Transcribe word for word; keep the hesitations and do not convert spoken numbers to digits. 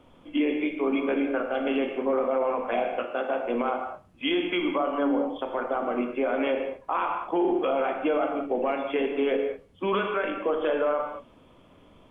GST ચોરી કરી સરકારને જે ચૂનો લગાડવાનો પ્રયાસ કરતા હતા તેમાં જીએસટી વિભાગને સફળતા મળી છે અને આ આખું રાજ્યવ્યાપી કૌભાંડ છે તે સુરતના ઇકોસાઇડ દ્વારા